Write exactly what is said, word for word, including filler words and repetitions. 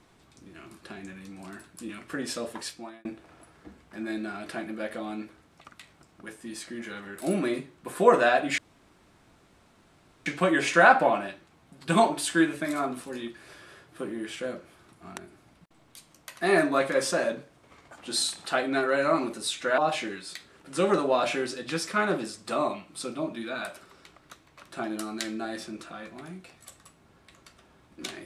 you know, tighten it anymore. You know, pretty self-explanatory. And then uh, tighten it back on with the screwdriver. Only, before that, you should put your strap on it. Don't screw the thing on before you put your strap on it. And, like I said, just tighten that right on with the strap. Washers. If it's over the washers, it just kind of is dumb, so don't do that. Tighten it on there nice and tight like. Nice.